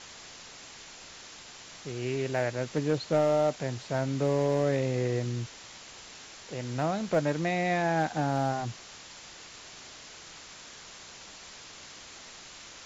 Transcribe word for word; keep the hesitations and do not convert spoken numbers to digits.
Sí, la verdad pues yo estaba pensando en, en no, en ponerme a, a